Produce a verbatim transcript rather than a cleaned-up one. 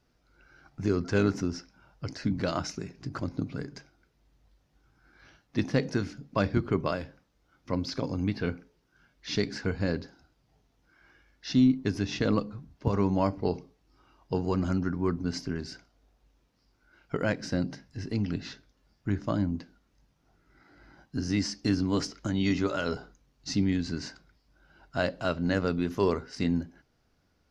The alternatives are too ghastly to contemplate. Detective by hook or by, from Scotland Meter, shakes her head. She is the Sherlock Poirot Marple of one hundred word mysteries. Her accent is English, refined. This is most unusual, she muses. I have never before seen